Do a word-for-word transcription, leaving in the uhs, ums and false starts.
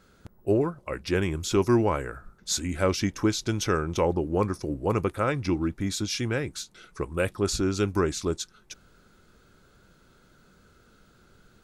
or argentium silver wire. See how she twists and turns all the wonderful one-of-a-kind jewelry pieces she makes, from necklaces and bracelets